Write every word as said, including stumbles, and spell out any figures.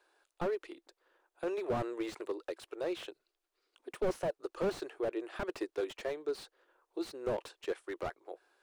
I repeat, only one reasonable explanation, which was that the person who had inhabited those chambers was not Geoffrey Blackmore.